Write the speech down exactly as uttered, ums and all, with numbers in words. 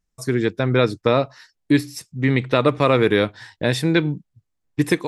asgari ücretten birazcık daha üst bir miktarda para veriyor. Yani şimdi bir tık